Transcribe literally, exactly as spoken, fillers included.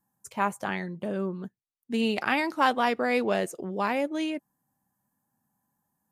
cast iron dome. The ironclad library was widely